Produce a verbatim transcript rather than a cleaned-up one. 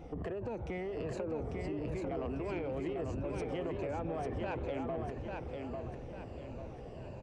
Concreto que eso es lo que significa los nueve o diez consejeros que vamos a estar en Bautista.